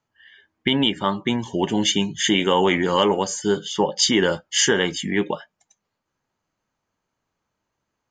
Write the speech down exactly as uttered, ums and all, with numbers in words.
冰立方冰壶中心是一个位于俄罗斯索契的室内体育馆。